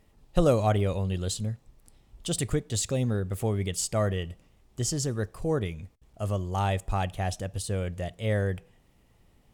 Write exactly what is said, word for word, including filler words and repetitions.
Hello, audio-only listener. Just a quick disclaimer before we get started. This is a recording of a live podcast episode that aired